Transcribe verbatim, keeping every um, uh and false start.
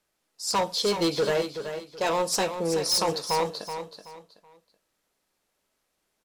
Sentier des Grecs, quarante-cinq mille cent trente